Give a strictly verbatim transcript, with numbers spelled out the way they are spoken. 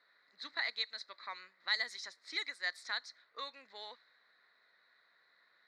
ein super Ergebnis bekommen, weil er sich das Ziel gesetzt hat, irgendwo